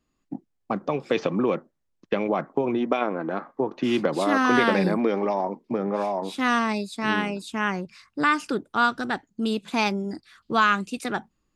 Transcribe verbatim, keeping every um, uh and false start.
มันต้องไปสำรวจจังหวัดพวกนี้บ้างอะนะพวกที่แบบว่าใช่เขาเรียกอะไรนะเมืองรองเมืองรองใช่ใช่อืมใช่ล่าสุดอ้อก็แบบมีแพลนวางที่จะแบบ